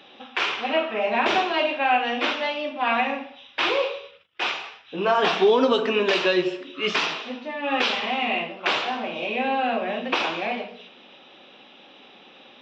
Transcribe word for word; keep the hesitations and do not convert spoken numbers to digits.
എന്നാ ഫോണ് വെക്കുന്നില്ല ഗൈസ്.